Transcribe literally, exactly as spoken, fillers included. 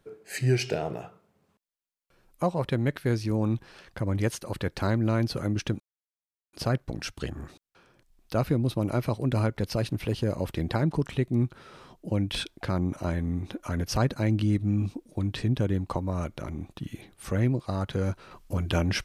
vier Sterne. Auch auf der Mac-Version kann man jetzt auf der Timeline zu einem bestimmten Zeitpunkt springen. Dafür muss man einfach unterhalb der Zeichenfläche auf den Timecode klicken und kann ein, eine Zeit eingeben und hinter dem Komma dann die Framerate und dann